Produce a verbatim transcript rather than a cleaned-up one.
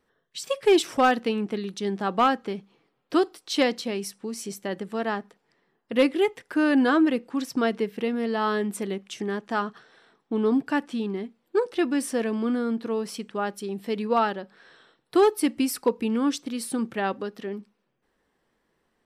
Știi că ești foarte inteligent, Abate. Tot ceea ce ai spus este adevărat. Regret că n-am recurs mai devreme la înțelepciunea ta. Un om ca tine nu trebuie să rămână într-o situație inferioară. Toți episcopii noștri sunt prea bătrâni.